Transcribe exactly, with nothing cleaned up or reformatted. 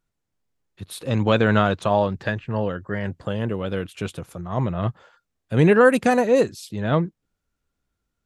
It's and whether or not it's all intentional or grand planned or whether it's just a phenomena. I mean, it already kind of is, you know.